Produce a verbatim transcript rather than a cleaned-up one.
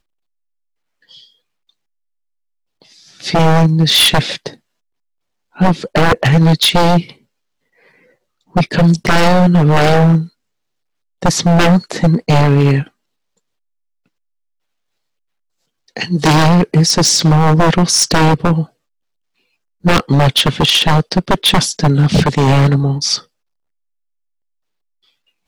Feeling the shift of our energy, we come down around this mountain area, and there is a small little stable, not much of a shelter, but just enough for the animals.